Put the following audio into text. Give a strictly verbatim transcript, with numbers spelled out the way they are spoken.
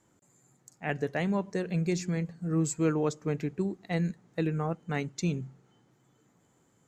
At the time of their engagement, Roosevelt was twenty-two and Eleanor nineteen.